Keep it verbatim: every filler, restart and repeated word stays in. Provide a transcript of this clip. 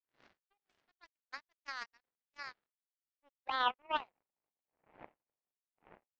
ราชการนะรู้ยังยาวด้วย